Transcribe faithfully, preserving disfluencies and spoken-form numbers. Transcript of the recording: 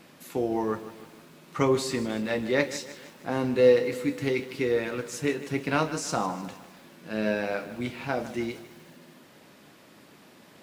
for ProSim and N G X. And uh, if we take, uh, let's say, take another sound, uh, we have the